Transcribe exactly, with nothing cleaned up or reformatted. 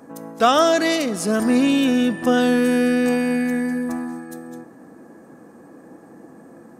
तारे ज़मीं पर